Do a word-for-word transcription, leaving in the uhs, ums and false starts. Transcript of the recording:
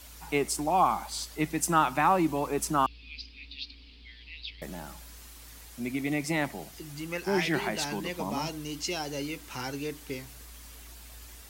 it's lost. If it's not valuable, it's not lost. I just don't know where it is right now. Let me give you an example. Where's your high school diploma?